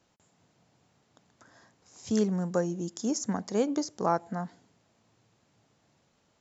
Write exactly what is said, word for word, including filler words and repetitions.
фильмы боевики смотреть бесплатно